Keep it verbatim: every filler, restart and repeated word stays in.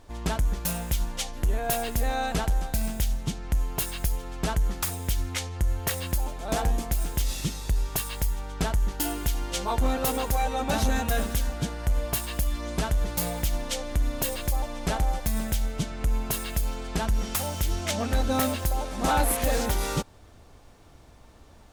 Yeah, yeah. Maguela, maguela, machine. One of them, master.